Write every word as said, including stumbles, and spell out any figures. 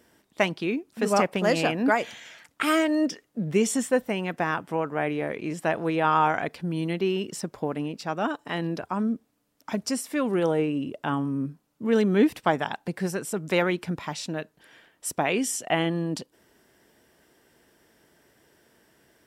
Thank you for well, stepping pleasure. in. Great. And this is the thing about Broad Radio is that we are a community supporting each other, and I'm I just feel really um, really moved by that because it's a very compassionate space, and